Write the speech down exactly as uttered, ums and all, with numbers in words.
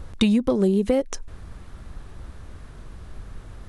Do you believe it?